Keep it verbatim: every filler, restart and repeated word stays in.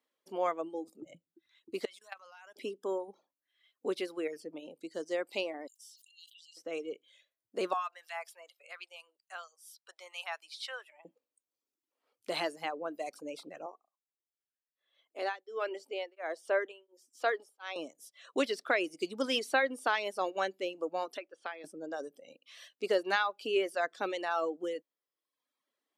more of a movement, because you have a lot of people, which is weird to me, because their parents stated they've all been vaccinated for everything else, but then they have these children that hasn't had one vaccination at all. And I do understand there are certain certain science, which is crazy, because you believe certain science on one thing, but won't take the science on another thing. Because now kids are coming out with